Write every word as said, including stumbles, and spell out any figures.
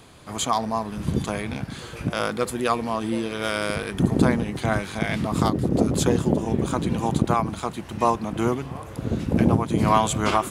We zijn allemaal wel in de container. Uh, dat we die allemaal hier uh, de container in krijgen en dan gaat het, het zegel erop, dan gaat hij naar Rotterdam en dan gaat hij op de boot naar Durban. En dan wordt hij in Johannesburg af.